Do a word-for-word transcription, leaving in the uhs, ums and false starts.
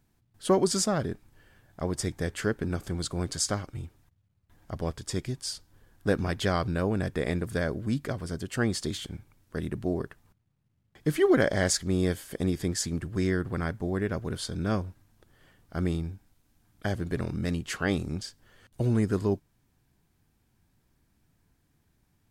So it was decided I would take that trip and nothing was going to stop me. I bought the tickets, let my job know, and at the end of that week, I was at the train station, ready to board. If you were to ask me if anything seemed weird when I boarded, I would have said no. I mean, I haven't been on many trains, only the local